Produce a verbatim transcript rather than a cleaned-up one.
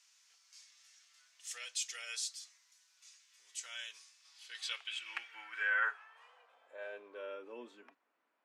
Fred's dressed. We'll try and fix up his ubu there. And uh, those are